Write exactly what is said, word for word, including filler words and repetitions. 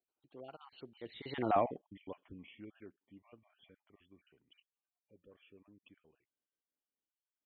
Titular de la Subdirecció General de la Funció Directiva de Centres Docents o persona equivalent.